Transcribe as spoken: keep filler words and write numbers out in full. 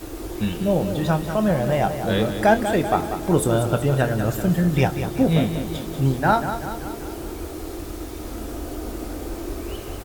嗯，那我们就像双面人那样，哎，干脆把布鲁斯文和蝙蝠侠两个分成两个部分。嗯、你呢？